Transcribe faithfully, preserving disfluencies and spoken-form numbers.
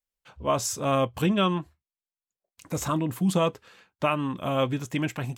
was äh, bringen, das Hand und Fuß hat, dann äh, wird es dementsprechend